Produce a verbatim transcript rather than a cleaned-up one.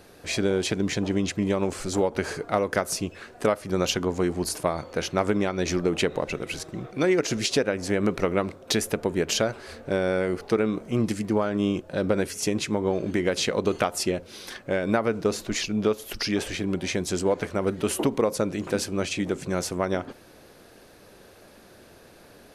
siedemdziesiąt dziewięć milionów złotych alokacji trafi do naszego województwa też na wymianę źródeł ciepła przede wszystkim. No i oczywiście realizujemy program Czyste Powietrze, w którym indywidualni beneficjenci mogą ubiegać się o dotacje nawet do stu trzydziestu siedmiu tysięcy złotych, nawet do stu procent intensywności dofinansowania.